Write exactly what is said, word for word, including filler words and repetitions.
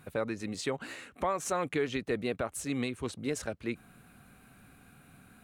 à faire des émissions pensant que j'étais bien parti, mais il faut bien se rappeler